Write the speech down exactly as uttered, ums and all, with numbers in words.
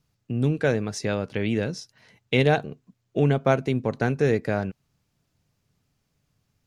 nunca demasiado atrevidas, eran una parte importante de cada número.